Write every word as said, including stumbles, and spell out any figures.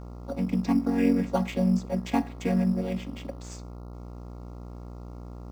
in contemporary reflections of Czech-German relationships.